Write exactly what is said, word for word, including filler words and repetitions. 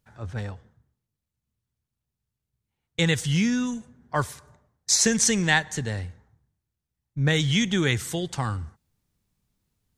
a veil. And if you are sensing that today, may you do a full turn